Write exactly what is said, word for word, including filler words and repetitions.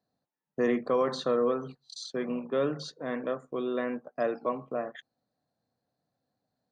They recorded several singles and a full-length album, Flash!